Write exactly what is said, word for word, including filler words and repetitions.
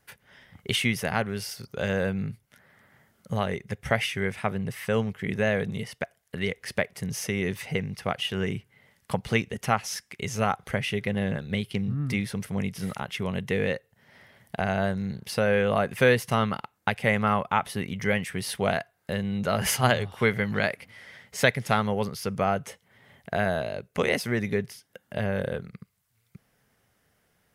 issues they had was um, like the pressure of having the film crew there and the the expectancy of him to actually complete the task. Is that pressure going to make him mm. do something when he doesn't actually want to do it? Um, so like the first time I came out absolutely drenched with sweat and I was like a quivering wreck. Second time I wasn't so bad. Uh, but yeah, it's really good. Um,